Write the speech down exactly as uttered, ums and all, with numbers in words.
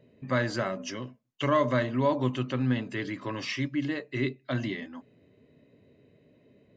Il paesaggio trova il luogo totalmente irriconoscibile e alieno.